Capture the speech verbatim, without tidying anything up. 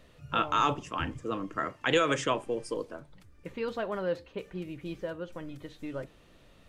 Uh, I'll be fine because I'm a pro. I do have a short four sword though. It feels like one of those kit PvP servers when you just do like